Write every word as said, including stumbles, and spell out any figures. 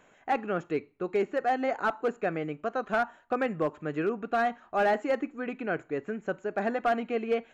Agnostic, तो क्या इससे पहले आपको इसका मीनिंग पता था? कमेंट बॉक्स में जरूर बताएं और ऐसी अधिक वीडियो की नोटिफिकेशन सबसे पहले पाने के लिए